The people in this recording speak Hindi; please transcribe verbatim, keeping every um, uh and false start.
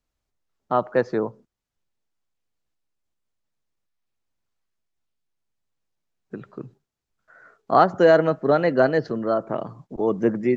आप कैसे हो? बिल्कुल। आज तो यार मैं पुराने गाने सुन रहा था। वो जगजीत